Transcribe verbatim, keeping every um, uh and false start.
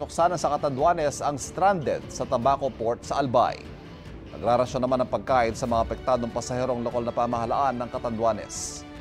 Tuksana sa Catanduanes ang stranded sa Tabaco Port sa Albay. Nagrarasyon naman ng pagkain sa mga apektadong pasaherong lokal na pamahalaan ng Catanduanes.